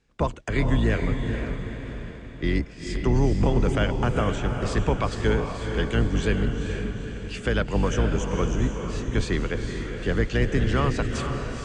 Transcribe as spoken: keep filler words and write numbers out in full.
porte régulièrement. Et c'est toujours bon de faire attention. Et c'est pas parce que quelqu'un que vous aimez qui fait la promotion de ce produit que c'est vrai. Puis avec l'intelligence artificielle,